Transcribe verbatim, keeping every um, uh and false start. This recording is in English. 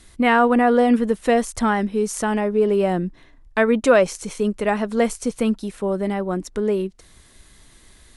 Now, when I learn for the first time whose son I really am, I rejoice to think that I have less to thank you for than I once believed.